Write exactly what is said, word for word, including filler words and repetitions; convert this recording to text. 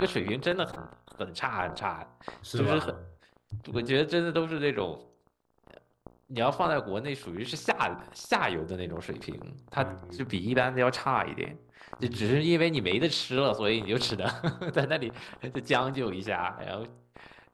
这个水平真的很很差很差，就是很，我觉得真的都是那种，你要放在国内属于是下下游的那种水平，它就比一般的要差一点，就只是因为你没得吃了，所以你就只能在那里就将就一下，然后